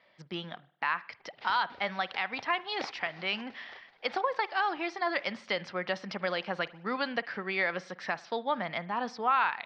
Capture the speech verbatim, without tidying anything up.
being backed up. And like every time he is trending, it's always like, oh, here's another instance where Justin Timberlake has like ruined the career of a successful woman, and that is why